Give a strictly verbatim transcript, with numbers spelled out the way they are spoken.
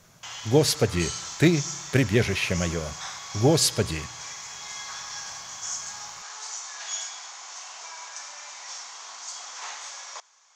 Господи, Ты – прибежище мое! Господи!